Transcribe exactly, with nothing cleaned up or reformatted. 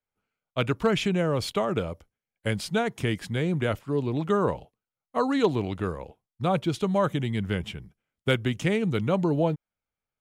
a Depression-era startup, and snack cakes named after a little girl, a real little girl, not just a marketing invention, that became the number one